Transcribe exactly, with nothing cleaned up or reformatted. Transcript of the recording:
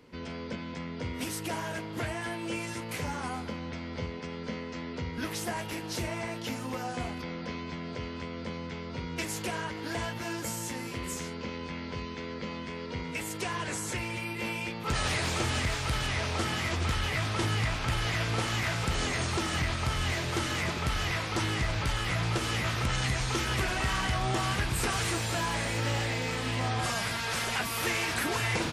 He's got a brand new car, looks like a Jaguar. It's got leather seats, it's got a C D player. But I don't wanna talk about it anymore. I think we